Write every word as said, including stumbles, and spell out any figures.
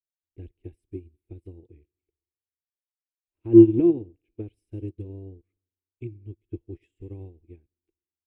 در کسب این فضائل. حلاج بر سر دار این نکته خوش سراید،